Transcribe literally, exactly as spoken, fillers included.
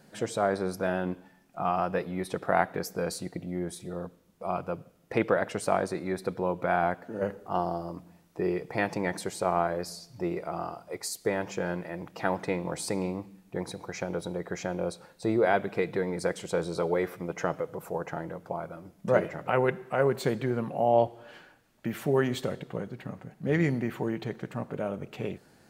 Exercises then uh, that you use to practice this, you could use your uh, the paper exercise that you use to blow back, um, the panting exercise, the uh, expansion and counting or singing, doing some crescendos and decrescendos. So you advocate doing these exercises away from the trumpet before trying to apply them to right. the trumpet. I would, I would say do them all before you start to play the trumpet, maybe even before you take the trumpet out of the case.